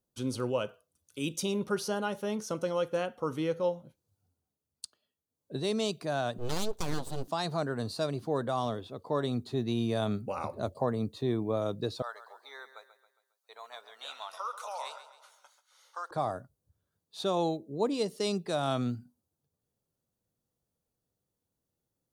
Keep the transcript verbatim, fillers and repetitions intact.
Engines are what, eighteen percent, I think, something like that per vehicle. They make uh, nine thousand five hundred seventy-four dollars, according to the um, wow. according to uh, this article here, but they don't have their name on it. Per car. Okay? Per car. So, what do you think? Um,